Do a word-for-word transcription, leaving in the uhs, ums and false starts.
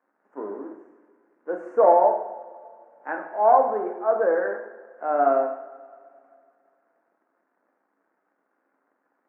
foods, the salt, and all the other uh,